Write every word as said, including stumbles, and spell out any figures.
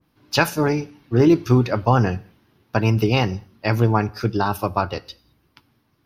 Jeffrey really put a boner, but in the end everyone could laugh about it.